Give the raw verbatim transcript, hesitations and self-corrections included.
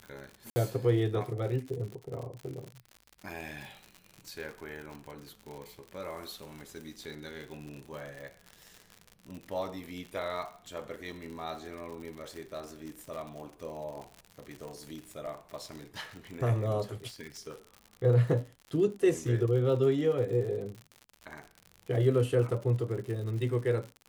Ok. Certo, poi è da no. trovare il tempo, però quello... Eh, c'è quello un po' il discorso, però insomma mi stai dicendo che comunque è un po' di vita, cioè perché io mi immagino l'università svizzera molto, capito, svizzera, passami il termine, ah, no, in un certo senso. Tutte sì, dove vado io e... Eh. Cioè io l'ho scelta appunto perché non dico che era